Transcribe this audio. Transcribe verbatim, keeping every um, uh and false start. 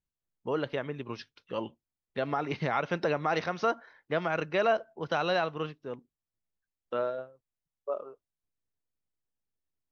بقول لك اعمل لي بروجكت يلا. جمع لي عارف انت، جمع لي خمسه، جمع الرجاله وتعالى لي على البروجكت يلا. ف... ف...